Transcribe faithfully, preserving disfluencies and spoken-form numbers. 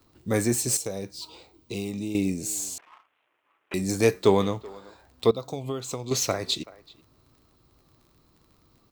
Mas esses sets, eles, eles detonam toda a conversão do site.